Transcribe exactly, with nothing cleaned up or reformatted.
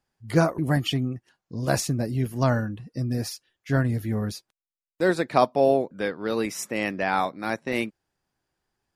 gut-wrenching lesson that you've learned in this journey of yours? There's a couple that really stand out, and I think